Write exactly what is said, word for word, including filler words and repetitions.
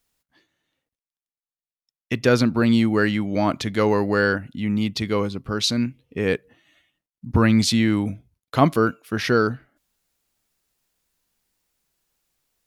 it doesn't bring you where you want to go or where you need to go as a person. It brings you comfort for sure.